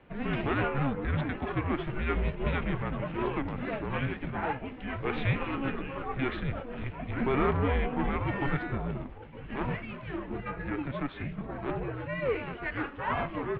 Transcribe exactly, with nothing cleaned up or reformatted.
Muy buena, pero tienes que cogerlo así. Mira, mira mi mano, mira la mano, ¿vale? Así y así. Y, y pararlo y ponerlo con este dedo. ¿Vale? Y haces así. ¿Vale?